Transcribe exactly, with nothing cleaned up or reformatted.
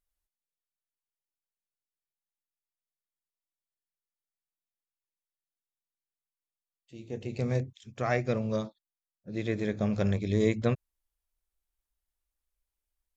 ठीक है ठीक है, मैं ट्राई करूंगा धीरे धीरे कम करने के लिए एकदम।